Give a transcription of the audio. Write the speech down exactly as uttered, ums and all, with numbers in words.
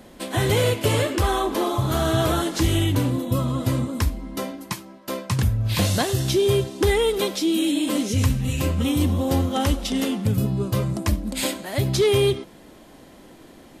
Magic energy, libre à genoux. Magic.